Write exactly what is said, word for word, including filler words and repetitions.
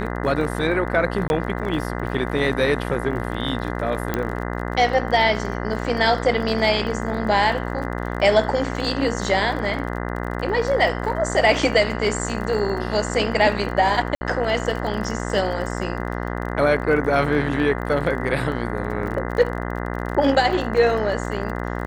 o Adam Sandler é o cara que rompe com isso, porque ele tem a ideia de fazer um vídeo e tal, você lembra? É verdade. No final termina eles num barco, ela com filhos já, né? Imagina, como será que deve ter sido você engravidar com essa condição, assim? Ela acordava e via que tava grávida, mano. Um barrigão, assim.